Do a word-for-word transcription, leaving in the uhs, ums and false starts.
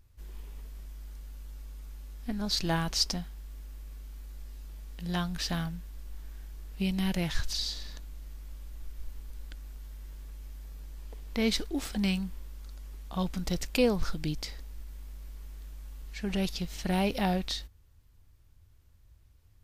En als laatste langzaam weer naar rechts. Deze oefening opent het keelgebied, zodat je vrijuit